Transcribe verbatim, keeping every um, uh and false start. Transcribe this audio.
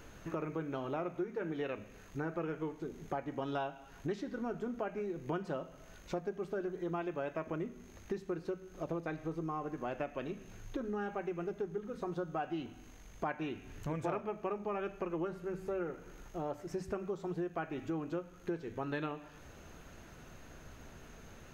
गर्न पनि नहोला र दुईटा मिलेर नयाँ प्रकारको पार्टी बन्ला। निश्चित रूपमा जुन पार्टी बन्छ सत्तर प्रतिशत अहिले एमाले भए तापनि तीस प्रतिशत अथवा चालीस प्रतिशत माओवादी भए तापनि त्यो नयाँ पार्टी बन्छ त्यो बिल्कुल संसदवादी पार्टी परम्परा परम्परागत प्रकार वेस्टमिन्स्टर सिस्टमको संसदीय पार्टी जो हुन्छ त्यो चाहिँ बन्दैन।